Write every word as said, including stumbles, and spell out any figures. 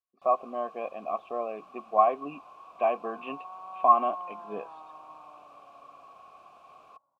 South America, and Australia, the widely divergent fauna exists.